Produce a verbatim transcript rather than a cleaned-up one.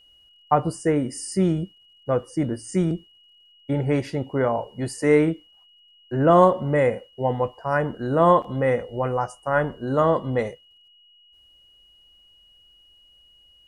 how to say si, not si, the si in Haitian Creole. You say l'an mais one more time, l'an mais one last time, l'an mais.